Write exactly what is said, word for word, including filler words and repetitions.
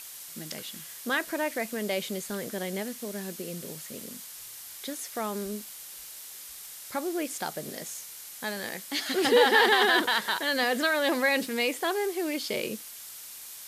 recommendation? My product recommendation is something that I never thought I would be endorsing, just from probably stubbornness. I don't know. I don't know. It's not really on brand for me. Stubborn? Who is she?